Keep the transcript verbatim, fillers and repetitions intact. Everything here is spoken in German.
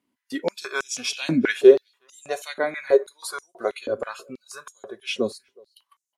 Die unterirdischen Steinbrüche, die in der Vergangenheit große Rohblöcke erbrachten, sind heute geschlossen.